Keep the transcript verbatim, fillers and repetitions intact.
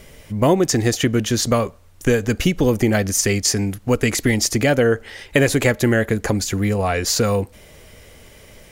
moments in history, but just about the, the people of the United States and what they experienced together. And that's what Captain America comes to realize. So